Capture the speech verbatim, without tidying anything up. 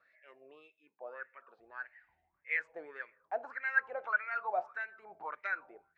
en mí y poder patrocinar este video. Antes que nada quiero aclarar algo bastante importante.